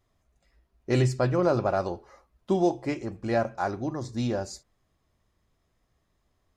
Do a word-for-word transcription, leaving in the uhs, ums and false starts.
El español Alvarado tuvo que emplear algunos días